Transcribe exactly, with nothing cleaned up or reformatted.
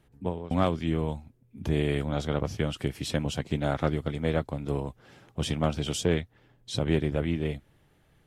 Bo, un audio de unhas grabacións que fixemos aquí na Radio Calimera cando os irmáns de Xosé, Xavier e Davide